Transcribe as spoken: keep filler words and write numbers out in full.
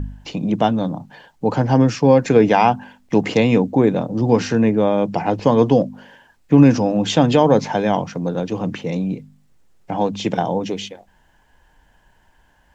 挺一般的呢。我看他们说这个牙有便宜有贵的，如果是那个把它钻个洞，用那种橡胶的材料什么的就很便宜，然后几百欧就行。